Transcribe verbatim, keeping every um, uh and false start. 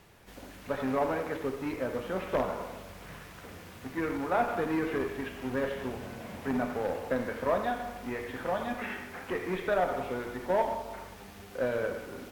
βασιζόμενοι και στο τι έδωσε ως τώρα. Ο κ. Μουλάς τελείωσε τις σπουδές του πριν από πέντε χρόνια ή έξι χρόνια και ύστερα από το Σοβιετικό ε,